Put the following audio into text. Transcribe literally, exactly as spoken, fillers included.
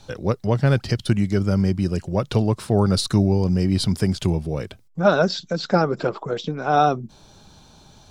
What what kind of tips would you give them? Maybe like what to look for in a school and maybe some things to avoid? No, that's that's kind of a tough question. Um,